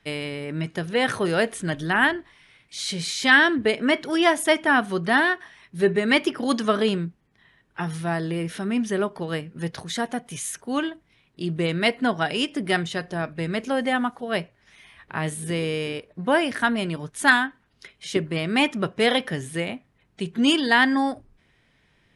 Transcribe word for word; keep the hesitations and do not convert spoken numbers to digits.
מתווך או יועץ נדל"ן, ששם באמת הוא יעשה את העבודה, ובאמת יקרו דברים. אבל לפעמים זה לא קורה, ותחושת התסכול היא באמת נוראית, גם שאתה באמת לא יודע מה קורה. אז בואי חמי, אני רוצה שבאמת בפרק הזה, תתני לנו